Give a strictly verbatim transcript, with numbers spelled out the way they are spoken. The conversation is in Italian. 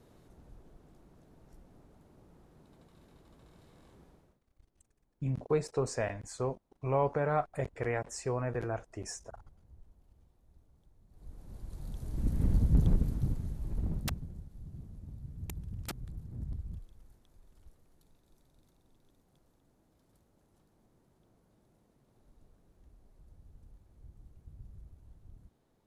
In questo senso, l'opera è creazione dell'artista.